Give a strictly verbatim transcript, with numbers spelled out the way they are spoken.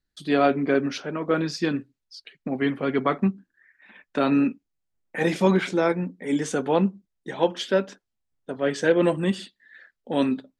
du dir halt einen gelben Schein organisieren. Das kriegt man auf jeden Fall gebacken. Dann hätte ich vorgeschlagen, ey, Lissabon, die Hauptstadt, da war ich selber noch nicht. Und